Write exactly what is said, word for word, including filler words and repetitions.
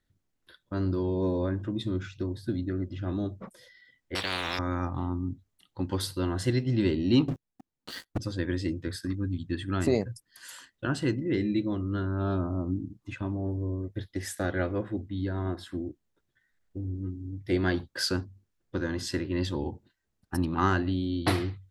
quando all'improvviso mi è uscito questo video che diciamo era um, composto da una serie di livelli, non so se hai presente questo tipo di video Sì, sicuramente, c'è una serie di livelli con, eh, diciamo, per testare la tua fobia su un tema X, potevano essere, che ne so, animali,